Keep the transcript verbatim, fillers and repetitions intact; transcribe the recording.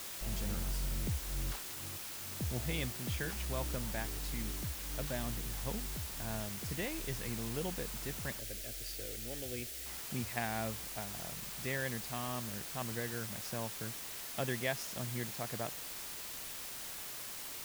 and generous. Well, hey, Infant Church, welcome back to Abound in Hope. Um, today is a little bit different of an episode. Normally, we have um, Darren or Tom or Tom McGregor, myself, or other guests on here to talk about